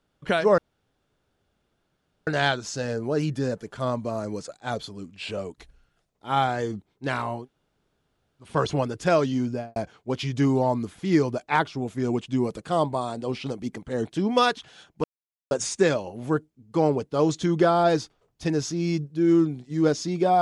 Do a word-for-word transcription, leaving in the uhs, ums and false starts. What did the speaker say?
Okay. Jordan Addison, what he did at the Combine was an absolute joke. I now the first one to tell you that what you do on the field, the actual field, what you do at the Combine, those shouldn't be compared too much. But but still, we're going with those two guys, Tennessee dude, U S C guy.